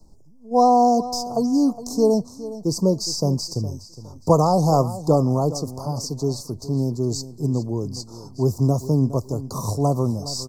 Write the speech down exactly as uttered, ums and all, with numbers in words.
What? Are you kidding? This makes sense to me. But I have done rites of passages for teenagers in the woods with nothing but their cleverness